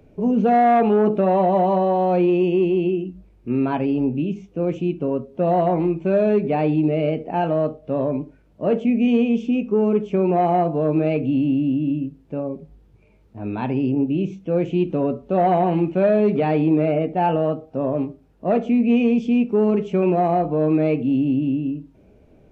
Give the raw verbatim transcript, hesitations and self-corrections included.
Húzamotai, már én biztosítottam, földjeimet eladtam, a csügési korcsomába megittam. Már én biztosítottam, földjeimet eladtam, a csügési korcsomába megittam.